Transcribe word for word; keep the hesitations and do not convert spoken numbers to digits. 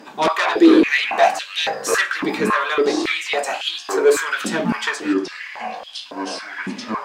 are going to be a better bet simply because they're a little bit easier to heat to the sort of temperatures.